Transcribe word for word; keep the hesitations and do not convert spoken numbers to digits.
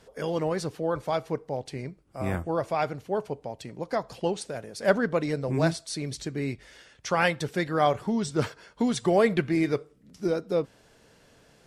Illinois is a four and five football team. Uh, yeah. We're a five and four football team. Look how close that is. Everybody in the mm-hmm. West seems to be trying to figure out who's the who's going to be the the, the